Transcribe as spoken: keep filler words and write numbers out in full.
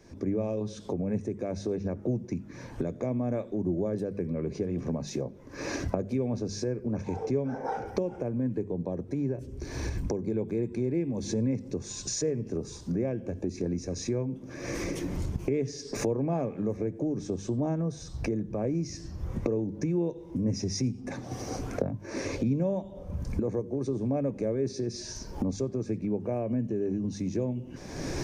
privados, como en este caso es la C U T I, la Cámara Uruguaya de Tecnología de la Información. Aquí vamos a hacer una gestión totalmente compartida, porque lo que queremos en estos centros de alta especialización es formar los recursos humanos que el país productivo necesita, ¿tá? Y no los recursos humanos que a veces nosotros equivocadamente desde un sillón